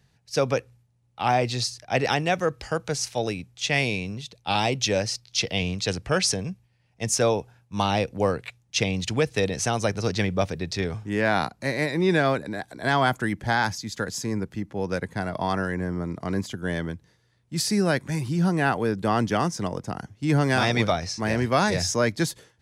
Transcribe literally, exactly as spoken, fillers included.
So, but I just, I, I never purposefully changed. I just changed as a person. And so my work changed with it. It sounds like that's what Jimmy Buffett did too. Yeah. And, and you know, now after he passed, you start seeing the people that are kind of honoring him on, on Instagram. And you see like, man, he hung out with Don Johnson all the time. He hung out Miami with Vice. Miami yeah. Vice. Yeah. Like just